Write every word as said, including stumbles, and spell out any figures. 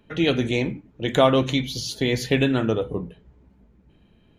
For the majority of the game, Ricardo keeps his face hidden under a hood.